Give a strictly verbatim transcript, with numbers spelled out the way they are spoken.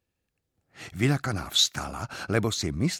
Vyľakaná vstala, lebo si myslela,